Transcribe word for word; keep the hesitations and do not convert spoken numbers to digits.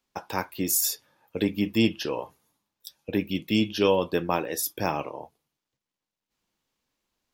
Atakis rigidiĝo, rigidiĝo de malespero.